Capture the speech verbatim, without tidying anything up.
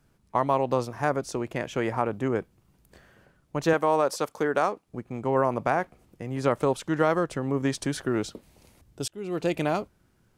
Our model doesn't have it, so we can't show you how to do it. Once you have all that stuff cleared out, we can go around the back and use our Phillips screwdriver to remove these two screws. The screws were taken out.